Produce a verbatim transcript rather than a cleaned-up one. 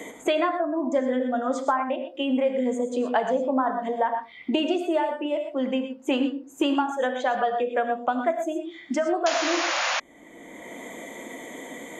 सेना प्रमुख जनरल मनोज पांडे, केंद्रीय गृह सचिव अजय कुमार भल्ला, डीजी सीआरपीएफ कुलदीप सिंह, सीमा सुरक्षा बल के प्रमुख पंकज सिंह, जम्मू कश्मीर